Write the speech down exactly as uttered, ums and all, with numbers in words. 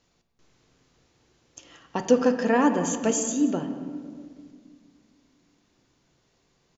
А то как рада, спасибо.